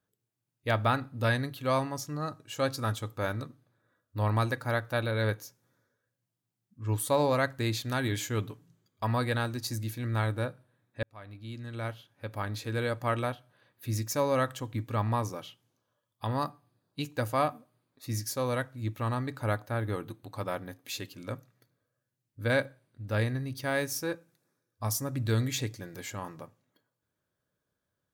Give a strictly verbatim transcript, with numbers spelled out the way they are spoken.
Ya, ben Diana'nın kilo almasını şu açıdan çok beğendim. Normalde karakterler evet, ruhsal olarak değişimler yaşıyordu. Ama genelde çizgi filmlerde hep aynı giyinirler, hep aynı şeyleri yaparlar. Fiziksel olarak çok yıpranmazlar. Ama ilk defa fiziksel olarak yıpranan bir karakter gördük bu kadar net bir şekilde. Ve Diana'nın hikayesi aslında bir döngü şeklinde şu anda.